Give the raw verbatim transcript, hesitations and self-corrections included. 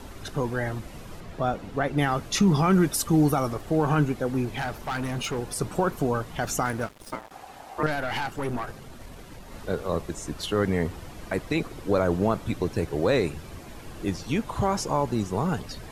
this program. But right now, two hundred schools out of the four hundred that we have financial support for have signed up. So we're at our halfway mark. Oh, it's extraordinary. I think what I want people to take away is you cross all these lines.